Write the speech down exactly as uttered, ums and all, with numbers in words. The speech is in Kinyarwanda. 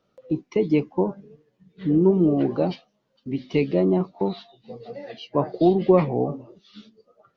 itegeko n umwuga biteganya ko bakurwaho